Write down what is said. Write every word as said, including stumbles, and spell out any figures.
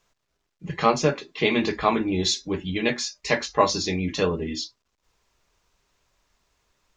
The concept came into common use with Unix text processing utilities.